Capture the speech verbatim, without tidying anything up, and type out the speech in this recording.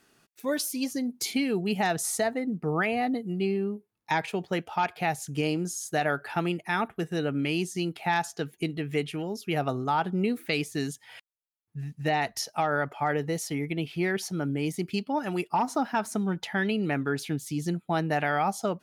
For season two, we have seven brand new actual play podcast games that are coming out with an amazing cast of individuals. We have a lot of new faces that are a part of this, so you're going to hear some amazing people, and we also have some returning members from season one that are also